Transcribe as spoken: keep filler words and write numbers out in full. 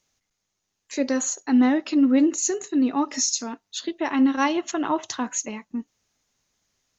Für das American Wind Symphony Orchestra schrieb er eine Reihe von Auftragswerken.